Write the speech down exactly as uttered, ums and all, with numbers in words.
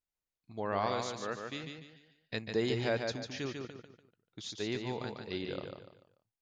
Morales Murphy, and they had two children, Gustavo and Ada.